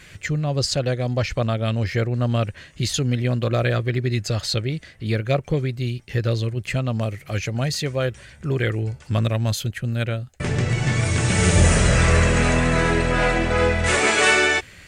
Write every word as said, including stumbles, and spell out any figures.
Չունավ սալական պաշտպանական ուժերուն համար հիսուն միլիոն դոլարի ավելի պիտի ծախսվի երկար կոവിഡ്ի հետազոտության համար այժմ այս եւ այլ լուրերու մանրամասնությունները